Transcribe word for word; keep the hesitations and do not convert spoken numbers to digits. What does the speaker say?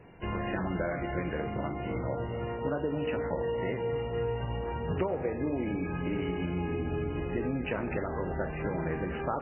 possiamo andare a riprendere il volantino, una denuncia forte, dove lui eh, denuncia anche la provocazione del fatto